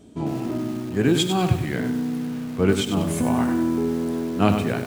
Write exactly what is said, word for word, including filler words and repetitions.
It is not here, but it's not far. Not yet.